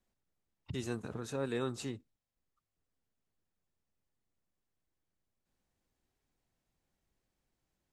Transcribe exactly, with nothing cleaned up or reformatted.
Sí, Santa Rosa de León, sí.